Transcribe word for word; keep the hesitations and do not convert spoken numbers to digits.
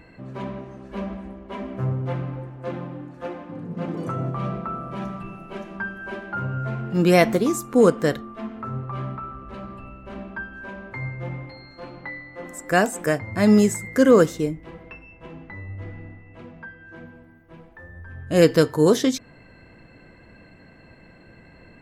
Beatrice Поттер. Сказка о мисс Крохе. Это кошечка